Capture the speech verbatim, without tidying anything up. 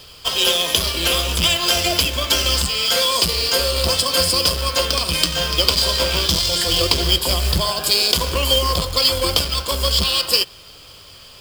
So you do it and party. Couple more buckle you and then a couple shorty.